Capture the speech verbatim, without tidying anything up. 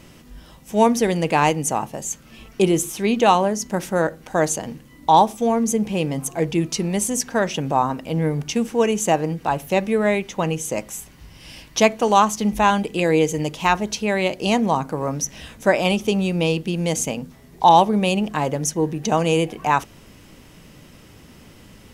Forms are in the guidance office. It is three dollars per person. All forms and payments are due to Missus Kirschenbaum in room two forty-seven by February twenty-sixth. Check the lost and found areas in the cafeteria and locker rooms for anything you may be missing. All remaining items will be donated after.